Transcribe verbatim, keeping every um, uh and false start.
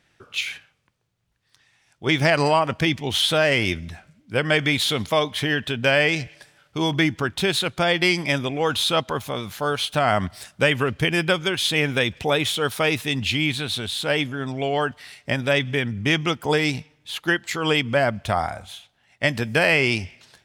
church. We've had a lot of people saved. There may be some folks here today who will be participating in the Lord's Supper for the first time. They've repented of their sin. They've placed their faith in Jesus as Savior and Lord, and they've been biblically, scripturally baptized. And today,